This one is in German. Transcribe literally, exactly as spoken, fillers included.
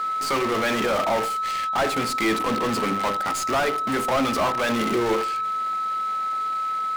darüber, wenn ihr auf iTunes geht und unseren Podcast liked. Wir freuen uns auch, wenn ihr